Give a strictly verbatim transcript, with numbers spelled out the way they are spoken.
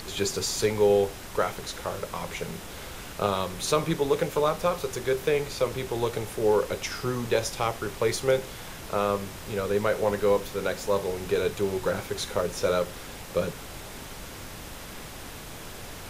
It's just a single graphics card option. Um, some people looking for laptops, that's a good thing. Some people looking for a true desktop replacement, um, you know, they might want to go up to the next level and get a dual graphics card setup. But